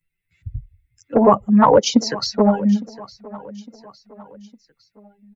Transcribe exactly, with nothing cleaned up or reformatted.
что она очень сексуальна.